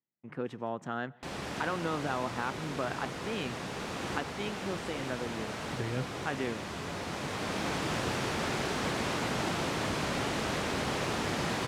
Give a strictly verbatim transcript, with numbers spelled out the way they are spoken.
coach of all time. I don't know if that will happen, but I think I think he'll stay another year. There you go. I do.